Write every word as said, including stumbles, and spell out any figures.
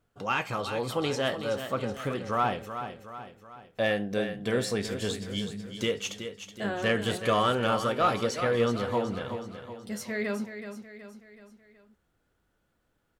Black household. Black this one he's at the fucking Privet Drive. And the Dursleys have just ditched. Uh, They're just gone, and I was like, oh, I guess Harry owns a home now. Guess Harry owns.